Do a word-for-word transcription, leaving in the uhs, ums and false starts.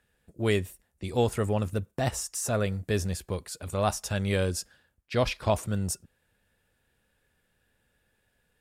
with the author of one of the best-selling business books of the last ten years, Josh Kaufman's